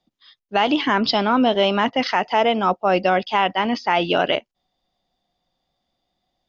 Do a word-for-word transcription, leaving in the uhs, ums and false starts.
ولی همچنان به قیمت خطر ناپایدار کردن سیاره.